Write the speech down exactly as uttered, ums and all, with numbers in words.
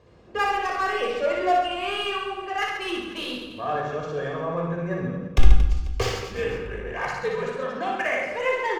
Dale para eso, es lo que es un graffiti. Vale, Sostro, ya no vamos entendiendo. ¡Les revelaste vuestros nombres! Pero es tan